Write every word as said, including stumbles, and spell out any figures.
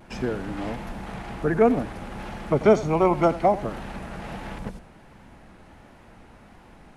Here, you know, pretty good one. But this is a little bit tougher.